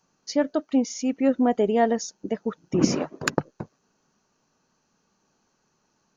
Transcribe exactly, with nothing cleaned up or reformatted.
ciertos principios materiales de justicia.